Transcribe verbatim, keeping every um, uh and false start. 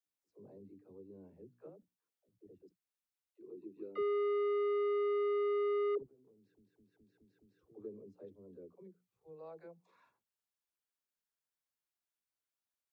Zum einen die Carolina Helsgaard, die Olivia und, und Zeichnerin der Comicvorlage.